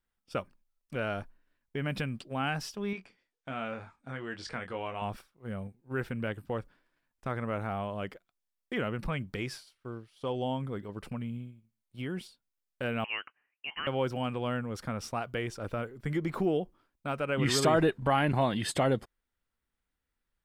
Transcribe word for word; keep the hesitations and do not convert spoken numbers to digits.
So, uh, we mentioned last week, uh, I think we were just kind of going off, you know, riffing back and forth, talking about how, like, you know, I've been playing bass for so long, like over twenty years, and I've, I've always wanted to learn was kind of slap bass. I thought, I think it'd be cool. Not that I would. You really... started, Brian. Hold on. You started